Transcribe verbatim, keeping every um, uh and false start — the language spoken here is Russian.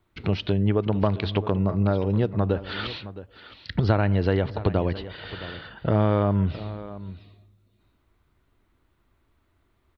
Потому что ни в одном банке столько нет, надо заранее заявку подавать.